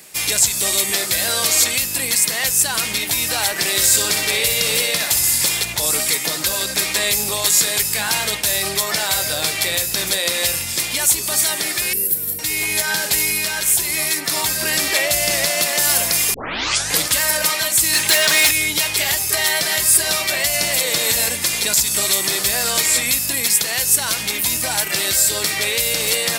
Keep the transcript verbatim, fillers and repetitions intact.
Y así todos mis miedos y tristeza mi vida resolví, porque cuando te tengo cerca no tengo nada que temer. Y así pasa mi vida día a día sin comprender. Hoy quiero decirte, mi niña, que te deseo ver. Y así todos mis miedos y tristeza mi vida resolví.